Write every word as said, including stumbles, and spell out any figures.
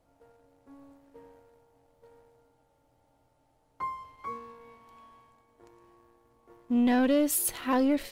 Notice how your